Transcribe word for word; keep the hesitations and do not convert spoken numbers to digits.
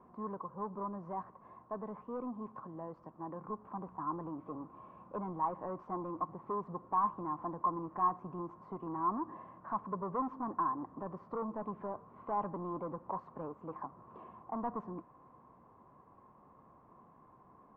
Natuurlijke Hulpbronnen zegt dat de regering heeft geluisterd naar de roep van de samenleving. In een live-uitzending op de Facebookpagina van de Communicatiedienst Suriname gaf de bewindsman aan dat de stroomtarieven ver beneden de kostprijs liggen. En dat is een